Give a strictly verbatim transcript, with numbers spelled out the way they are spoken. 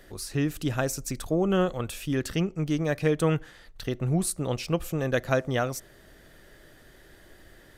Es hilft die heiße Zitrone und viel Trinken gegen Erkältung, treten Husten und Schnupfen in der kalten Jahreszeit